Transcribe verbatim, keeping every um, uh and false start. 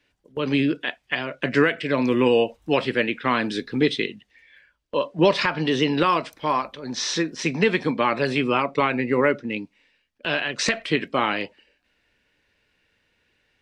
when we are directed on the law, what, if any, crimes are committed, what happened is in large part, in significant part, as you've outlined in your opening, uh, accepted by